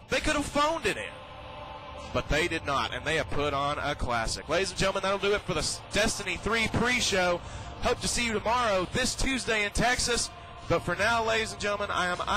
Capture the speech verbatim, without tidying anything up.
They could have phoned it in, but they did not, and they have put on a classic. Ladies and gentlemen, that'll do it for the Destiny three pre-show. Hope to see you tomorrow, this Tuesday in Texas. But for now, ladies and gentlemen, I am